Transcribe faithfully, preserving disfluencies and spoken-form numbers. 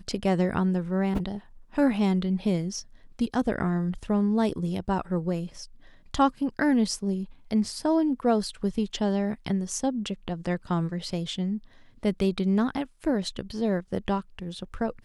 together on the veranda, her hand in his, the other arm thrown lightly about her waist, talking earnestly and so engrossed with each other and the subject of their conversation that they did not at first observe the doctor's approach.